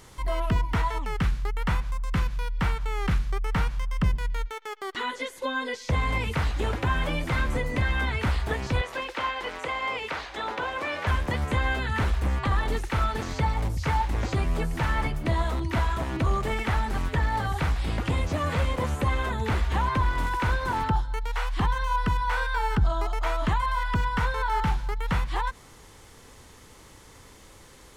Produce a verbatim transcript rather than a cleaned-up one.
I just wanna shake your body down tonight. A chance we gotta take. Don't worry about the time. I just wanna shake, shake, shake your body now, now. Move it on the floor. Can't you hear the sound? Oh, oh, oh, oh, oh, oh, oh.